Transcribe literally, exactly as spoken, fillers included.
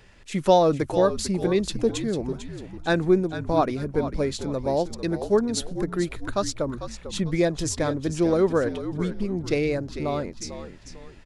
She followed the corpse even into the tomb, and when the body had been placed in the vault, in accordance with the Greek custom, she began to stand vigil over it, weeping day and night.